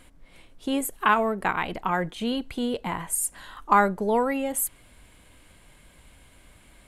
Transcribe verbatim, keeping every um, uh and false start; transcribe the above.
He's our guide, our G P S, our glorious